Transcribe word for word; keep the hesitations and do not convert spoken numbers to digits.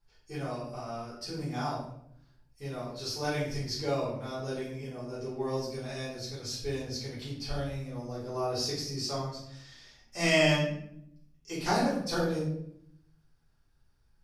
you know, uh, tuning out, you know, just letting things go, not letting, you know, that the world's going to end, it's going to spin, it's going to keep turning, you know, like a lot of sixties songs. And it kind of turned in,